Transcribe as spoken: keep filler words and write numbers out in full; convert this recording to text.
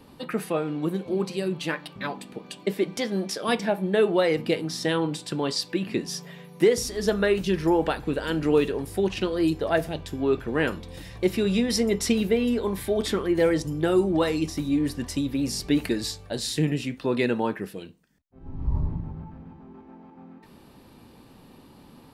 microphone with an audio jack output. If it didn't, I'd have no way of getting sound to my speakers. This is a major drawback with Android, unfortunately, that I've had to work around. If you're using a T V, unfortunately there is no way to use the T V's speakers as soon as you plug in a microphone.